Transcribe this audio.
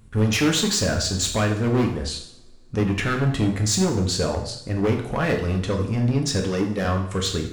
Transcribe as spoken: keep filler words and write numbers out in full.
To ensure success in spite of their weakness, they determined to conceal themselves and wait quietly until the Indians had laid down for sleep.